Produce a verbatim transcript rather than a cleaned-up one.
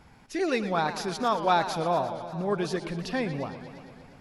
Sealing wax is not wax at all, nor does it contain wax.